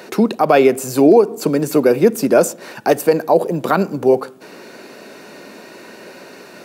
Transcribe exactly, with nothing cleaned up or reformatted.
tut aber jetzt so, zumindest suggeriert sie das, als wenn auch in Brandenburg